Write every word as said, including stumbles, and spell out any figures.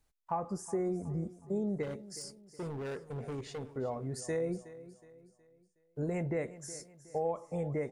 How to say the index finger in Haitian Creole? You say l'index or index.